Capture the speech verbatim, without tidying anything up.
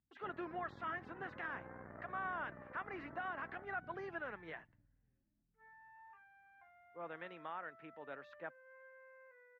Who's going to do more signs than this guy? Come on! How many has he done? How come you're not believing in him yet? Well, there are many modern people that are skeptical.